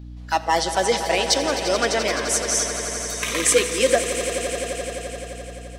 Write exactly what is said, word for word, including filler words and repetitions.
capaz de fazer frente a uma gama de ameaças. Em seguida,